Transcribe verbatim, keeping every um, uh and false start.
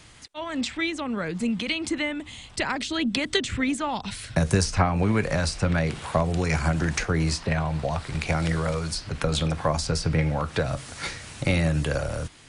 fallen trees on roads and getting to them to actually get the trees off. At this time, we would estimate probably one hundred trees down blocking county roads, but those are in the process of being worked up. And uh,